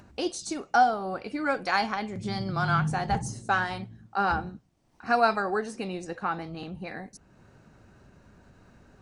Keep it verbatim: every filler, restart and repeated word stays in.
H two O, if you wrote dihydrogen monoxide, that's fine. Um, however, we're just going to use the common name here.